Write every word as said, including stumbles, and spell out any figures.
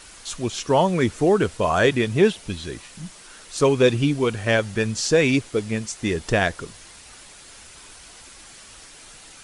was strongly fortified in his position so that he would have been safe against the attack of